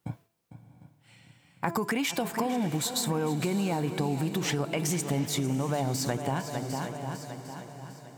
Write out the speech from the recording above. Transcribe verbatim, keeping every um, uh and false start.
Ako Krištof Kolumbus svojou genialitou vytušil existenciu nového sveta,